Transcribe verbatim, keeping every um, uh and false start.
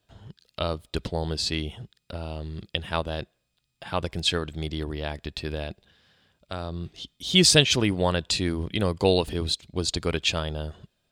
of diplomacy um, and how that how the conservative media reacted to that. Um, he, he essentially wanted to, you know, a goal of his was, was to go to China